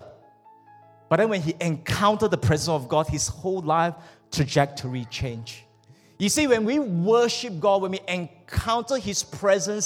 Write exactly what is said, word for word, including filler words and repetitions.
But then when he encountered the presence of God, his whole life trajectory changed. You see, when we worship God, when we encounter his presence